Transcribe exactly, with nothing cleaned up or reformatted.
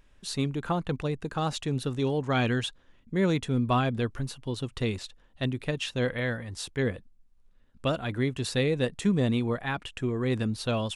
seemed to contemplate the costumes of the old riders merely to imbibe their principles of taste and to catch their air and spirit. But I grieve to say that too many were apt to array themselves